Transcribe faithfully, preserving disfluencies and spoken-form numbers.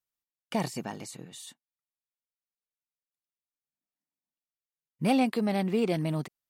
Kärsivällisyys. neljänkymmenenviiden minuutin